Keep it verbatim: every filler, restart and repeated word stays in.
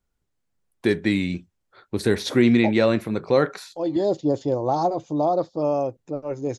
Did the was there screaming and yelling from the clerks? Oh yes, yes, yeah. A lot of a lot of uh, clerks. They